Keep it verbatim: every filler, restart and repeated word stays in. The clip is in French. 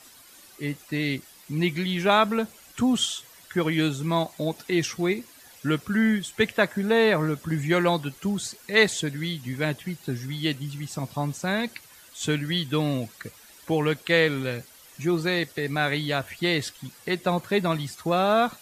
été négligeables. Tous, curieusement, ont échoué. Le plus spectaculaire, le plus violent de tous est celui du vingt-huit juillet mille huit cent trente-cinq, celui donc pour lequel Giuseppe Maria Fieschi est entré dans l'histoire